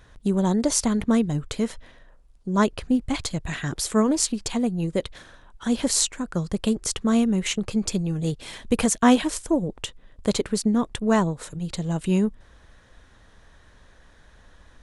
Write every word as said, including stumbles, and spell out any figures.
You will understand my motive, like me better perhaps for honestly telling you that I have struggled against my emotion continually, because I have thought that it was not well for me to love you.